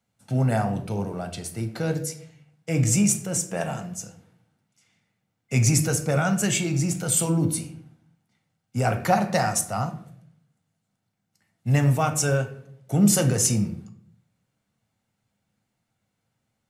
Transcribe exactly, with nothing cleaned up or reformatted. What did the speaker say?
Spune autorul acestei cărți, există speranță. Există speranță și există soluții. Iar cartea asta ne învață cum să găsim